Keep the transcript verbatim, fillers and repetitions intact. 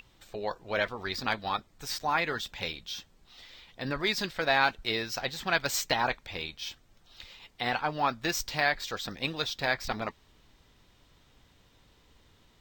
for whatever reason, I want the sliders page. And the reason for that is I just want to have a static page. And I want this text or some English text. I'm going to